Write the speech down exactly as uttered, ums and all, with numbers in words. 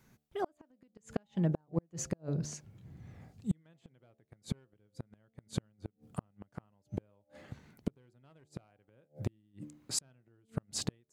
you know, let's have a good discussion about where this goes. You mentioned about the conservatives and their concerns on McConnell's bill, but there's another side of it. The senators from states